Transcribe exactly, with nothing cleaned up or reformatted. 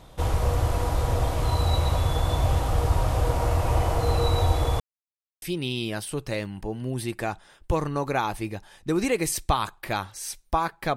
Finì a suo tempo musica pornografica. Devo dire che spacca, spacca